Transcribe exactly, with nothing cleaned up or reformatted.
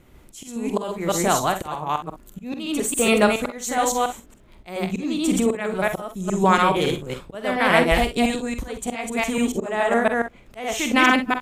to love yourself, dog. You need to stand up for yourself, and you need to do whatever the fuck you want to do. Whether or not I pet you, we play tag with you, whatever, that should not